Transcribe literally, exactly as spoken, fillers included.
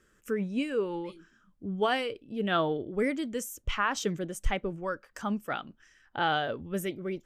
For you, what, you know, where did this passion for this type of work come from? Uh, was it, were you